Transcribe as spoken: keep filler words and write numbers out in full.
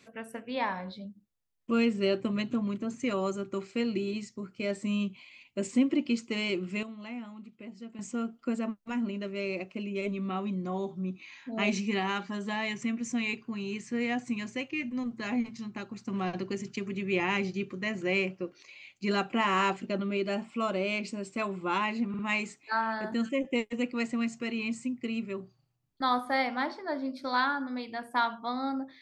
para essa viagem. Pois é, eu também estou muito ansiosa, estou feliz, porque assim, eu sempre quis ter, ver um leão de perto, já pensou que coisa mais linda, ver aquele animal enorme, as É. girafas, ah, eu sempre sonhei com isso, e assim, eu sei que não, tá- a gente não está acostumado com esse tipo de viagem, de ir para o deserto, de ir lá para a África, no meio da floresta selvagem, mas eu Ah, tenho certeza que vai ser uma experiência incrível. nossa, é, imagina a gente lá no meio da savana.